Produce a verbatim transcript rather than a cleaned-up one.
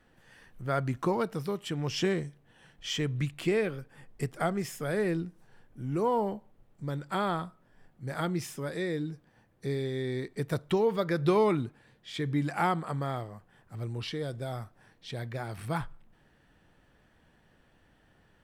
והביקורת הזאת שמשה, שביקר את עם ישראל, לא מנעה מעם ישראל אה, את הטוב הגדול שבלעם אמר. אבל משה ידע שהגאווה